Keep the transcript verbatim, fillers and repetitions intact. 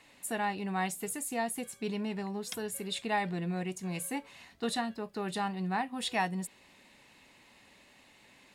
Saray Üniversitesi Siyaset Bilimi ve Uluslararası İlişkiler Bölümü öğretim üyesi Doçent Doktor Can Ünver, hoş geldiniz.